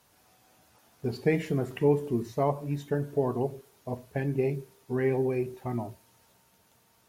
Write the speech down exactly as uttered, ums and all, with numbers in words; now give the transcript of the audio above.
The station is close to the south eastern portal of Pengay railway tunnel.